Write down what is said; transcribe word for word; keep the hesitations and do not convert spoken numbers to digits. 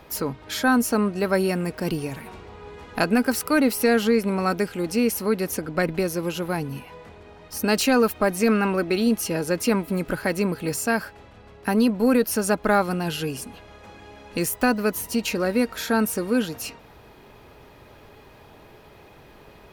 шансом для военной карьеры. Однако вскоре вся жизнь молодых людей сводится к борьбе за выживание. Сначала в подземном лабиринте, а затем в непроходимых лесах они борются за право на жизнь. Из ста двадцати человек шансы выжить